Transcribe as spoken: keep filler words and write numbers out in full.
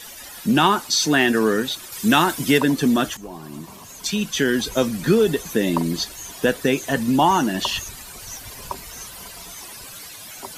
not slanderers, not given to much wine, teachers of good things, that they admonish